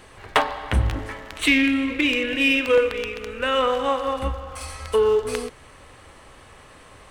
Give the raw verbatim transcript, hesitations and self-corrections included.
To believe in love, oh,